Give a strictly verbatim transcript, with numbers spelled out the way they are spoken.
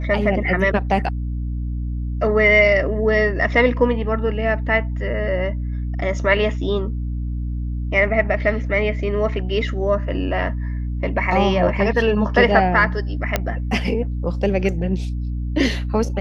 خان ايوه فاتن القديمه حمامه. بتاعت. و... والافلام الكوميدي برضو اللي هي بتاعت آه، آه، اسماعيل ياسين. يعني بحب افلام اسماعيل ياسين وهو في الجيش وهو في ال... في اه البحرية، هو كان والحاجات في المختلفة كده بتاعته دي بحبها. مختلفه جدا. هو